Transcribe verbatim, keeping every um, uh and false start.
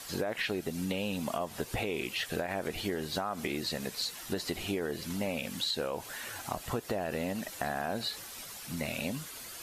This is actually the name of the page, because I have it here as zombies and it's listed here as name. So I'll put that in as name.